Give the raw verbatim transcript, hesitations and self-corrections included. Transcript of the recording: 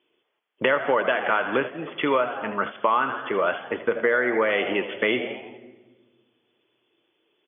Therefore, that God listens to us and responds to us is the very way he is faithful.